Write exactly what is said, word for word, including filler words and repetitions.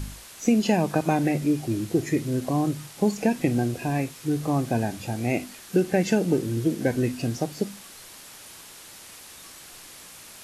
Xin chào các ba mẹ yêu quý của chuyện nuôi con, podcast về mang thai, nuôi con và làm cha mẹ, được tài trợ bởi ứng dụng đặt lịch chăm sóc sức